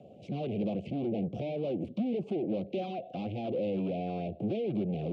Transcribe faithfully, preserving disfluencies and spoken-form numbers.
Tonight had about a three to one par rate. It was beautiful. It worked out. I had a uh, very good night.